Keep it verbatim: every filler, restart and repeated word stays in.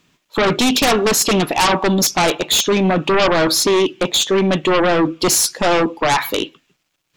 For a detailed listing of albums by Extremoduro, see Extremoduro discography.